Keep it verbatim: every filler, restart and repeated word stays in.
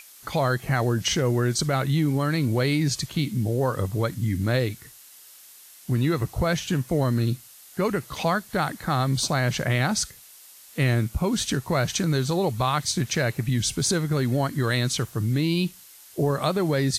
Clark Howard Show, where it's about you learning ways to keep more of what you make. When you have a question for me, go to clark.com slash ask and post your question. There's a little box to check if you specifically want your answer from me or other ways